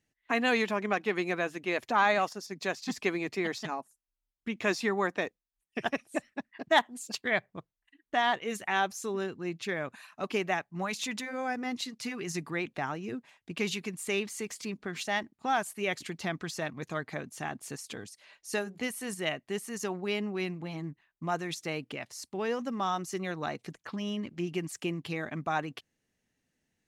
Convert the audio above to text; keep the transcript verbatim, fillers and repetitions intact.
I know you're talking about giving it as a gift. I also suggest just giving it to yourself because you're worth it. that's, that's true. That is absolutely true. Okay, that moisture duo I mentioned too is a great value because you can save sixteen percent plus the extra ten percent with our code Sad Sisters. So this is it. This is a win-win-win Mother's Day gift. Spoil the moms in your life with clean vegan skincare and body care